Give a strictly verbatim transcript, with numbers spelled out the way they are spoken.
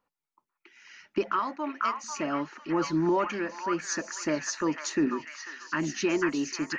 The album itself was moderately successful too, and generated